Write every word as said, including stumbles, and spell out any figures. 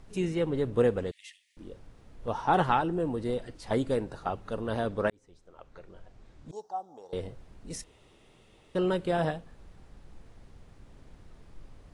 चीज़ ये मुझे बुरे भले का शौक दिया। तो हर हाल में मुझे अच्छाई का इंतखाब करना है, बुराई से इज्तनाब करना है, ये काम मेरे हैं। इस चलना क्या है,